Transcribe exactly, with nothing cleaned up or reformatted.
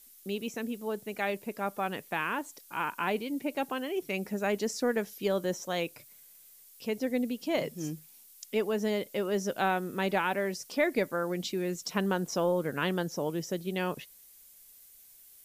maybe some people would think I would pick up on it fast. I, I didn't pick up on anything because I just sort of feel this like kids are going to be kids. Mm-hmm. It was a, it was um, my daughter's caregiver when she was ten months old or nine months old who said, you know,